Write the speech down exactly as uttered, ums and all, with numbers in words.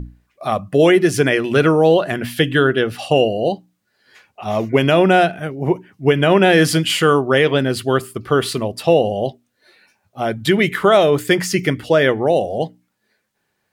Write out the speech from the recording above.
Uh, Boyd is in a literal and figurative hole. Uh, Winona w- Winona isn't sure Raylan is worth the personal toll. Uh, Dewey Crow thinks he can play a role.